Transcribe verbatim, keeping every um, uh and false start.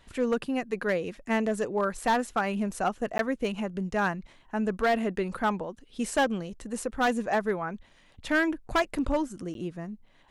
After looking at the grave, and as it were satisfying himself that everything had been done, and the bread had been crumbled, he suddenly, to the surprise of everyone, turned, quite composedly even,